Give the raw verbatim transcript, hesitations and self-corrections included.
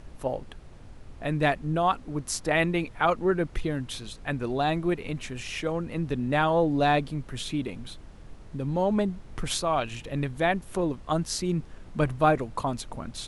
fault, and that notwithstanding outward appearances and the languid interest shown in the now lagging proceedings, the moment presaged an event full of unseen but vital consequence.